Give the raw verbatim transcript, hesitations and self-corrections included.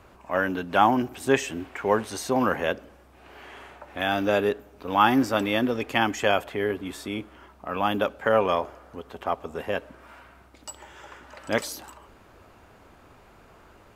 are in the down position towards the cylinder head, and that it, the lines on the end of the camshaft here, you see, are lined up parallel with the top of the head. Next,